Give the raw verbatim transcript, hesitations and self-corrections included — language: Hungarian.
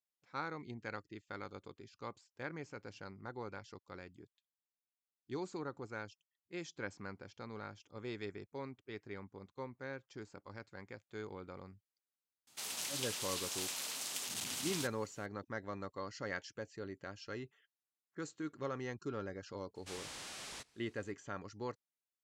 Három interaktív feladatot is kapsz, természetesen megoldásokkal együtt. Jó szórakozást és stresszmentes tanulást a double-u double-u double-u pont patreon pont com per csőszapa hetvenkettő oldalon. Kedves hallgatók! Minden országnak megvannak a saját specialitásai, köztük valamilyen különleges alkohol. Létezik számos bort,